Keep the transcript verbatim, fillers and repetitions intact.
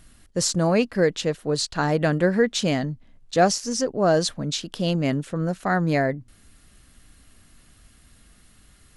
The snowy kerchief was tied under her chin, just as it was when she came in from the farmyard.